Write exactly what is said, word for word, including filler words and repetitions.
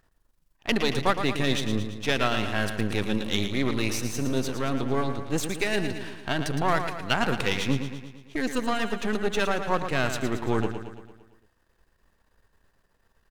Anyway, to mark the occasion, Jedi has been given a re-release in cinemas around the world this weekend, and to mark that occasion, here's the live Return of the Jedi podcast we recorded.